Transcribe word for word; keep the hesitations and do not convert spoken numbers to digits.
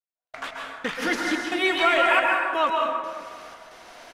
The Christianity right out, mother.